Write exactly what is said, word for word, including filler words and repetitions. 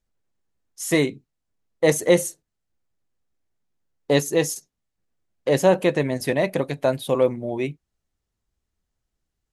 Sí, es, es, es, es, esas que te mencioné, creo que están solo en movie.